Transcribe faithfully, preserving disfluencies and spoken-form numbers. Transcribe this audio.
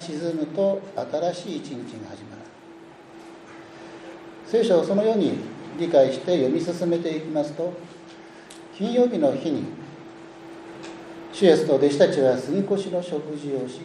沈むと新しい一日が始まる。聖書をそのように理解して読み進めていきますと、金曜日の日に主イエスと弟子たちは杉越の食事をし、